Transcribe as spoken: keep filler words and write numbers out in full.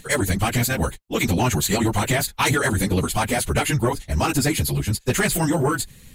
Everything Podcast Network. Looking to launch or scale your podcast? I Hear Everything delivers podcast production, growth, and monetization solutions that transform your words